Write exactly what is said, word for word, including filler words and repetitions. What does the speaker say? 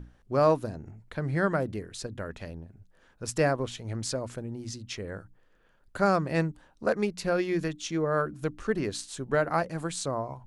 "Well, then, come here, my dear," said D'Artagnan, establishing himself in an easy chair. "Come, and let me tell you that you are the prettiest soubrette I ever saw."